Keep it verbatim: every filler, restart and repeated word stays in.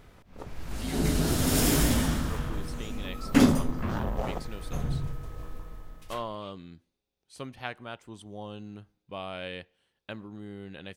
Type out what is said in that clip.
Staying next. Makes no sense. Um, some tag match was won by Ember Moon and I